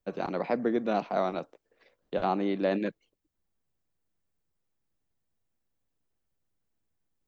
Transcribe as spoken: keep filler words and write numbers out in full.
يعني بحب جدا الحيوانات، يعني لان